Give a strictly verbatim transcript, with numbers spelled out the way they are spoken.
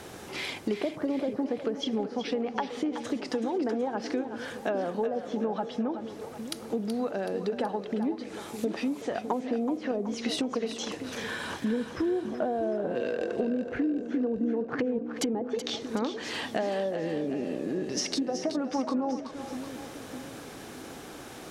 Les quatre présentations cette fois-ci vont s'enchaîner assez strictement, de manière à ce que, euh, relativement rapidement, au bout euh, de quarante minutes, on puisse enseigner sur la discussion collective. Donc pour, euh, on n'est plus ici dans une entrée thématique, hein, euh, ce qui va faire le point commun